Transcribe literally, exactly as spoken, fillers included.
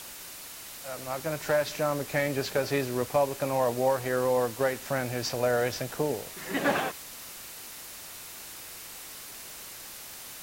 I'm not going to trash John McCain just because he's a Republican or a war hero or a great friend who's hilarious and cool.